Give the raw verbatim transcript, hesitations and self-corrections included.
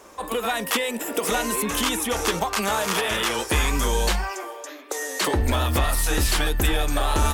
Doppelreim King, doch landest im Kies wie auf dem Hockenheimring. Ey, yo, Ingo, guck mal, was ich mit dir mach.